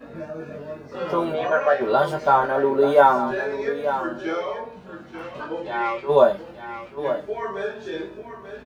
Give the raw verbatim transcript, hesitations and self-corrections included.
ช่วงนี้มันมาอยู่ราชการนะรู้หรือยังรู้หรือยังยาวด้วยยาวด้วย